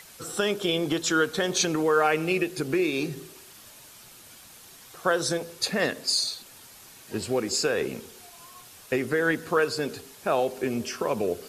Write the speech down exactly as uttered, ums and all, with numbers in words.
thinking, get your attention to where I need it to be. Present tense is what he's saying. A very present help in trouble.